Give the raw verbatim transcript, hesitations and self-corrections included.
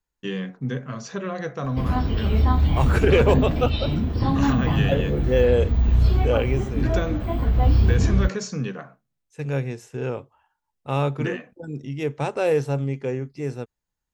예, 근데 아, 새를 하겠다는 건 아니고요. 아, 그래요? 아, 예, 아이고, 예. 예, 네, 알겠습니다. 일단 네, 생각했습니다. 생각했어요. 아, 그러면 네. 이게 바다에 삽니까? 육지에 삽니까?